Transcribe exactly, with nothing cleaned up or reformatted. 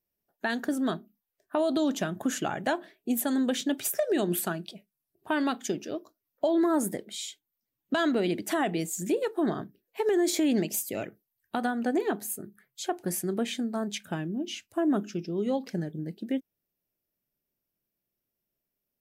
Ben kızmam. Havada uçan kuşlar da insanın başına pislemiyor mu sanki? Parmak çocuk olmaz demiş. Ben böyle bir terbiyesizliği yapamam. Hemen aşağı inmek istiyorum. Adam da ne yapsın? Şapkasını başından çıkarmış, parmak çocuğu yol kenarındaki bir